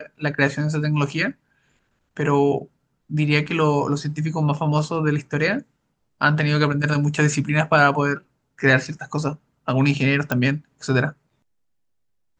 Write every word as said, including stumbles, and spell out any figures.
la creación de esa tecnología, pero diría que lo- los científicos más famosos de la historia han tenido que aprender de muchas disciplinas para poder crear ciertas cosas. Algunos ingenieros también, etcétera.